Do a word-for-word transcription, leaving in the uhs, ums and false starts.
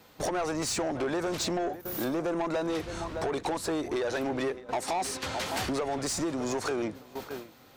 Premières éditions de l'Eventimo, l'événement de l'année pour les conseils et agents immobiliers en France. Nous avons décidé de vous offrir une